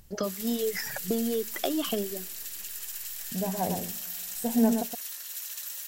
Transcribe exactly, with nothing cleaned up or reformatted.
طبيخ، بيت، اي حاجة. ده حقيقي. بس احنا